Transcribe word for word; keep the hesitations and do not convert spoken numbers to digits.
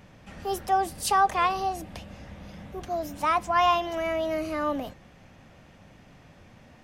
He throws chalk at his pupils. That's why I'm wearing a helmet.